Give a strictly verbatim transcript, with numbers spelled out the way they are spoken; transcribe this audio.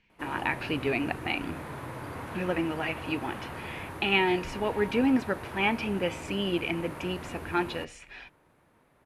not actually doing the thing. You're living the life you want. And so what we're doing is we're planting this seed in the deep subconscious